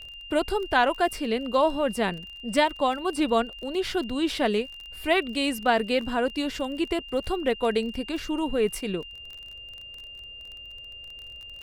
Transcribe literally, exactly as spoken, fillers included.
প্রথম তারকা ছিলেন গওহর জান, যাঁর কর্মজীবন ঊনিশশো দুই সালে ফ্রেড গেইসবার্গের ভারতীয় সঙ্গীতের প্রথম রেকর্ডিং থেকে শুরু হয়েছিল।